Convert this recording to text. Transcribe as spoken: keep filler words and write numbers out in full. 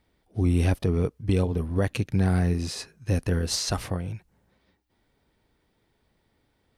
We have to be able to recognize that there is suffering.